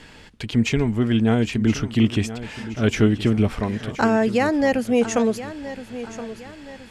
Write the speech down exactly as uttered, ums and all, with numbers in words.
Таким чином вивільняючи більшу кількість чоловіків для фронту. А я не розумію, чому